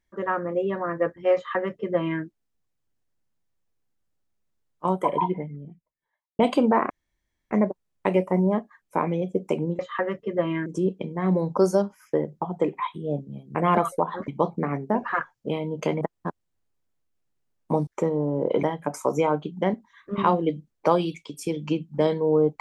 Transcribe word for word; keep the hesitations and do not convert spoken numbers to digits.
العملية ما عجبهاش حاجة كده يعني. اه تقريبا يعني. لكن بقى انا بقى حاجة تانية في عمليات التجميل مش حاجة كده يعني. دي انها منقذة في بعض الاحيان. يعني انا اعرف واحدة البطن عندها حق. يعني كانت منطقة ده كانت فظيعة جدا، مم. حاولت دايت كتير جدا